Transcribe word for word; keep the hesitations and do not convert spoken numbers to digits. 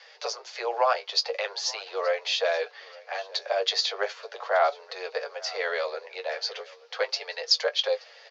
It doesn't feel right just to M C your own show and uh, just to riff with the crowd and do a bit of material and, you know, sort of twenty minutes stretched over.